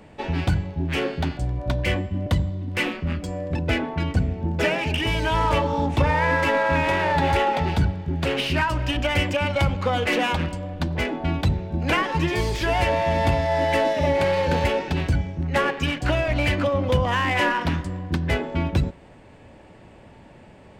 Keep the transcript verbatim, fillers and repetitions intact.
Taking over, shout it and tell them culture, not in trade, not the curly Congo higher.